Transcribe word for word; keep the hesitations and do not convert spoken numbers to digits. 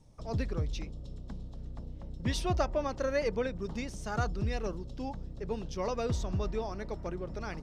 अधिक रही। विश्व तापमात्रा रे एभली वृद्धि सारा दुनियार ऋतु एवं जलवायु संबंधी अनेक परिवर्तन आनी